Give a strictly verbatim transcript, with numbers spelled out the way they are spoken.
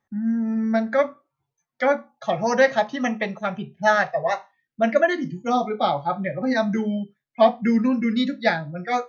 อืม มันก็ ก็ขอโทษด้วยครับที่มันเป็นความผิดพลาด แต่ว่ามันก็ไม่ได้ผิดทุกรอบหรือเปล่าครับ เนี่ยก็พยายามดูพร็อป ดูนู่นดูนี่ทุกอย่าง มันก็